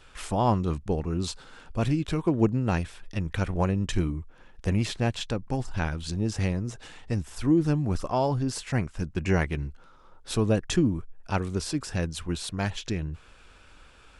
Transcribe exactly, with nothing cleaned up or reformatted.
fond of boulders, but he took a wooden knife and cut one in two. Then he snatched up both halves in his hands and threw them with all his strength at the dragon, so that two out of the six heads were smashed in.